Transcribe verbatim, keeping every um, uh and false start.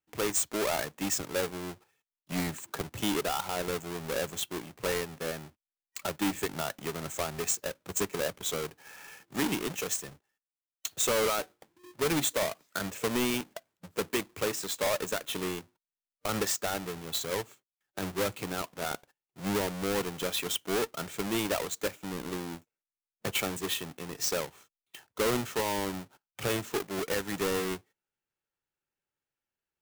played sport at a decent level, you've competed at a high level in whatever sport you play in, then I do think that you're going to find this particular episode really interesting. So, like, where do we start? And for me, the big place to start is actually understanding yourself and working out that you are more than just your sport. And for me, that was definitely a transition in itself. Going from playing football every day,